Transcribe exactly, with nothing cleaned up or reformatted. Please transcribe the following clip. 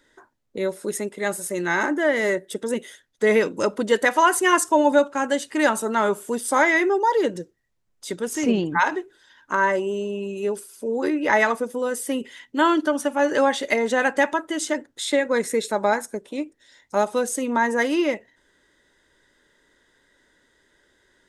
Eu fui sem criança, sem nada. É, tipo assim, ter- eu podia até falar assim, ah, se comoveu por causa das crianças. Não, eu fui só eu e meu marido. Tipo assim, Sim. sabe? Aí eu fui, aí ela foi, e falou assim: não, então você faz. Eu achei, é, já era até para ter che chego a cesta básica aqui. Ela falou assim, mas aí